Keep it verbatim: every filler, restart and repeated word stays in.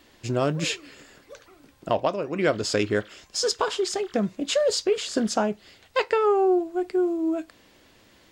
Nudge. Oh, by the way, what do you have to say here? This is Pasha Sanctum. It sure is spacious inside. Echo! Echo! Echo!